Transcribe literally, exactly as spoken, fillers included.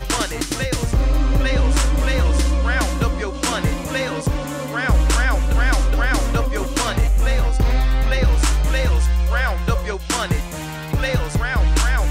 money. Players, players, players, round up your money. Players, round, round, round, round up your money. Players, players, players, round up your money. Players, round.